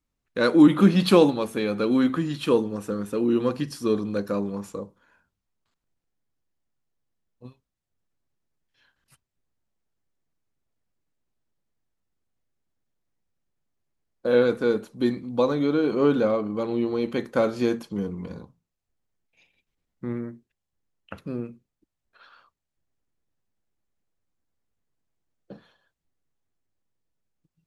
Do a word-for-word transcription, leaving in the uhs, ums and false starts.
Yani uyku hiç olmasa ya da uyku hiç olmasa mesela uyumak hiç zorunda kalmasam. Evet evet ben, bana göre öyle abi ben uyumayı pek tercih etmiyorum yani. Hı, hı.